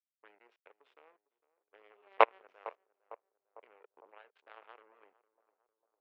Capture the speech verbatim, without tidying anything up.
previous episode where he was talking about, you know, lifestyle, how to really